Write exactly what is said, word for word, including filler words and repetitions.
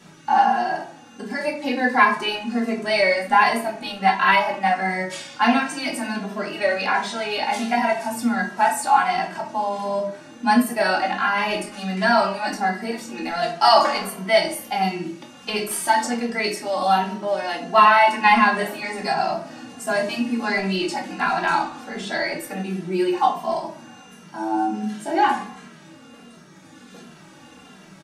uh, the perfect paper crafting, perfect layers, that is something that I had never, I've never seen it done before either. We actually, I think I had a customer request on it a couple months ago, and I didn't even know, and we went to our creative team and they were like, oh, it's this, and it's such like a great tool. A lot of people are like, why didn't I have this years ago? So I think people are going to be checking that one out for sure. It's going to be really helpful. Um, so yeah.